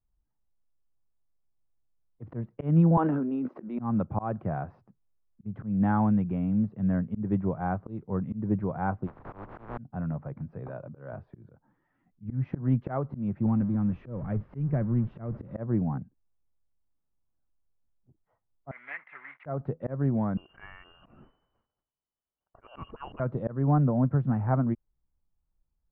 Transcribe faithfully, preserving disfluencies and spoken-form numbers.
If there's anyone who needs to be on the podcast between now and the games, and they're an individual athlete or an individual athlete, I don't know if I can say that. I better ask Souza. You should reach out to me if you want to be on the show. I think I've reached out to everyone. I meant to reach out to everyone. Reach out to everyone. The only person I haven't reached